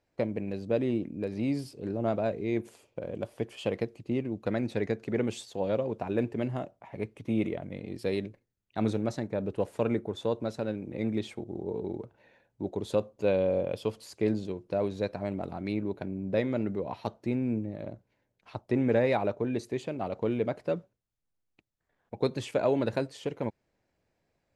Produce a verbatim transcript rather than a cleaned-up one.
كان بالنسبة لي لذيذ اللي أنا بقى إيه في لفيت في شركات كتير، وكمان شركات كبيرة مش صغيرة، واتعلمت منها حاجات كتير يعني زي ال- أمازون مثلا كانت بتوفر لي كورسات مثلا إنجليش و... و- وكورسات سوفت سكيلز وبتاع، وإزاي أتعامل مع العميل. وكان دايما بيبقى حاطين آه، حاطين مراية على كل ستيشن، على كل مكتب. ما كنتش في أول ما دخلت الشركة